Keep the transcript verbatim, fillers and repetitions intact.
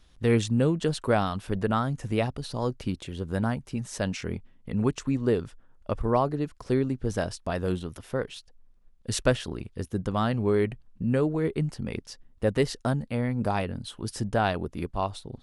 There is no just ground for denying to the apostolic teachers of the nineteenth century in which we live a prerogative clearly possessed by those of the first, especially as the divine word nowhere intimates that this unerring guidance was to die with the apostles.